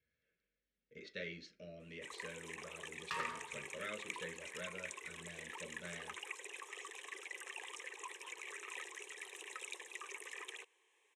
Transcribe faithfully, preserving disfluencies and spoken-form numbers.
it stays on the external rather than just saying twenty-four hours, so it stays there forever, and then from there